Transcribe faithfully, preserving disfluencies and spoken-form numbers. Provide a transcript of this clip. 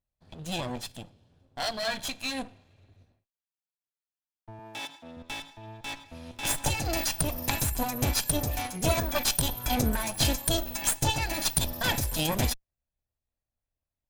Девочки, а мальчики? Стеночки от стеночки, девочки и мальчики, стеночки от стеночки.